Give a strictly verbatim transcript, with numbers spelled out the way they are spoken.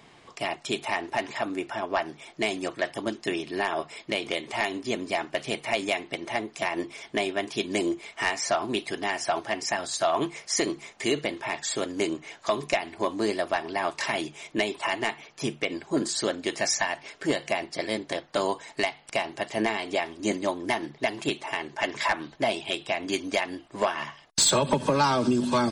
โอกาสที่ท่านพันคำวิภาวันนายกรัฐมนตรีลาวได้เดินทางเยี่ยมยามประเทศไทยอย่างเป็นทางการในวันที่หนึ่งถึงสองมิถุนายนสองพันยี่สิบสองซึ่งถือเป็นภาคส่วนหนึ่งของการร่วมมือระหว่างลาวไทยในฐานะที่เป็นหุ้นส่วนยุทธศาสตร์เพื่อการเจริญเติบโตและการพัฒนาอย่างยืนยงนั่นดังที่ท่านพันคำได้ให้การยืนยันว่าสปป.ลาวมีความ